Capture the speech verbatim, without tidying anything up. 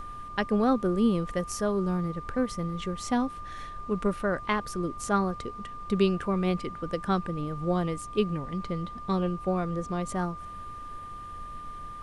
I can well believe that so learned a person as yourself would prefer absolute solitude to being tormented with the company of one as ignorant and uninformed as myself.